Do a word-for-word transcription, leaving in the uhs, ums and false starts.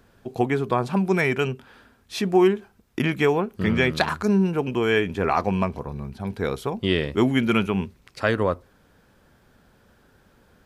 거기에서도 한 삼분의 일은 십오 일, 일 개월 굉장히 음. 작은 정도의 이제 락업만 걸어놓은 상태여서 예. 외국인들은 좀 자유로웠.